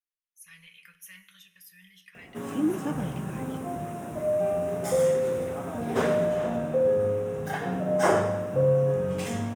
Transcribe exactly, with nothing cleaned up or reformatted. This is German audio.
Seine egozentrische Persönlichkeit viel Arbeit.